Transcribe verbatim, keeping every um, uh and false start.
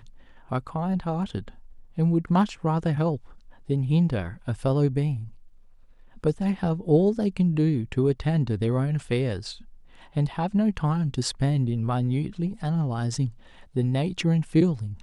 are kind-hearted and would much rather help than hinder a fellow being, but they have all they can do to attend to their own affairs, and have no time to spend in minutely analyzing the nature and feeling